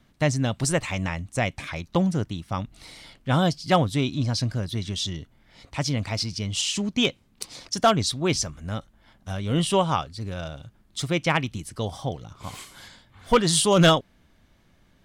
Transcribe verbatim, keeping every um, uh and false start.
但是呢不是在台南，在台东这个地方。然后让我最印象深刻的最就是他竟然开始一间书店，这到底是为什么呢？呃，有人说哈，这个除非家里底子够厚了哈，或者是说呢